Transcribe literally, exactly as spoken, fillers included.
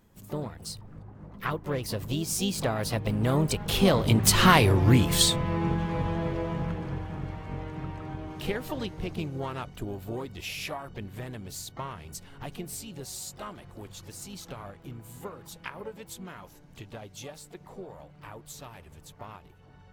Thorns. Outbreaks of these sea stars have been known to kill entire reefs. Carefully picking one up to avoid the sharp and venomous spines, I can see the stomach which the sea star inverts out of its mouth to digest the coral outside of its body.